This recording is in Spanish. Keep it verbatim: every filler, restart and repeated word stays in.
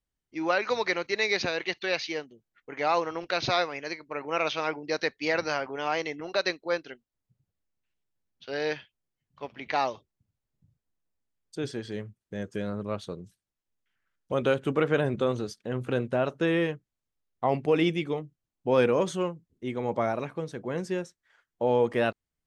Igual como que no tienen que saber qué estoy haciendo, porque ah, uno nunca sabe, imagínate que por alguna razón algún día te pierdas alguna vaina y nunca te encuentren. Eso es complicado. Sí, sí, sí, tienes, tienes razón. Bueno, entonces tú prefieres entonces enfrentarte a un político poderoso y como pagar las consecuencias o quedarte